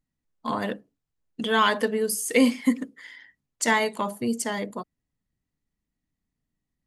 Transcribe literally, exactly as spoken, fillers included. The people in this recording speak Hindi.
और रात भी उससे चाय कॉफी चाय कॉफी।